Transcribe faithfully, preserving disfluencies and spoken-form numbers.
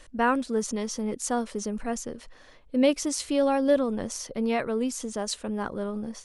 Boundlessness in itself is impressive. It makes us feel our littleness, and yet releases us from that littleness.